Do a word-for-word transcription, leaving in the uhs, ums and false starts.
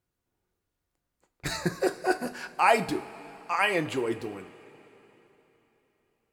I do. I enjoy doing it.